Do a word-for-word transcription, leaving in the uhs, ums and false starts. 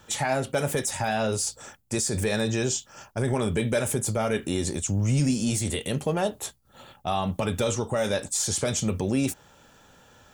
has benefits, has disadvantages. I think one of the big benefits about it is it's really easy to implement, um, but it does require that suspension of belief.